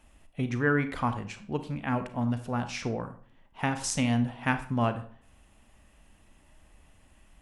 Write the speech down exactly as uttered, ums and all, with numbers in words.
A dreary cottage looking out on the flat shore, half sand, half mud.